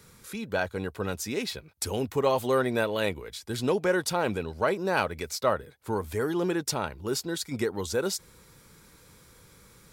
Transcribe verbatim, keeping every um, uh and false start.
feedback on your pronunciation. Don't put off learning that language. There's no better time than right now to get started. For a very limited time, listeners can get Rosetta...